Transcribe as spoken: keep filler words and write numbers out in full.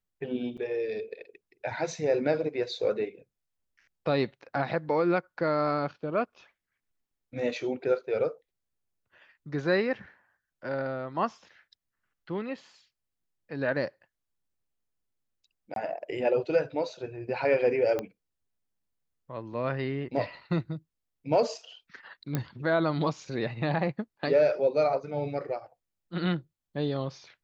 ال- حاسس هي المغرب يا السعودية. طيب احب اقول لك آه، اختيارات. ماشي، قول كده اختيارات. جزائر، آه، مصر، تونس، العراق. مع- هي لو طلعت مصر دي حاجة غريبة قوي. والله. م- مصر. فعلا مصر يعني. ايوه ايوه. يا والله العظيم أول مرة أعرف. هي مصر.